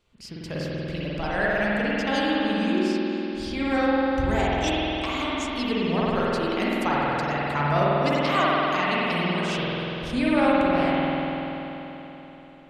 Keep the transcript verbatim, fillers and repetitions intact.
some toast with peanut butter, and I'm going to tell you we use Hero bread. It adds even more protein and fiber to that combo without adding any more sugar. Hero bread.